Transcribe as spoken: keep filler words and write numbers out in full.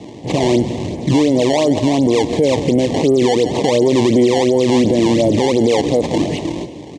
time doing a large number of tests to make sure that it's uh, ready to be airworthy and uh, deliver to our customers.